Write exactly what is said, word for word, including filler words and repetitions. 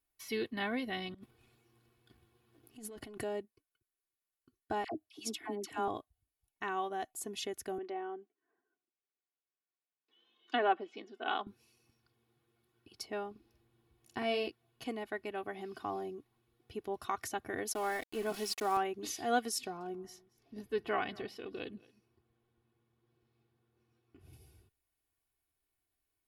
suit and everything. He's looking good. But he's trying to tell Al that some shit's going down. I love his scenes with Al. Me too. I can never get over him calling people cocksuckers or, you know, his drawings. I love his drawings. The drawings are so good.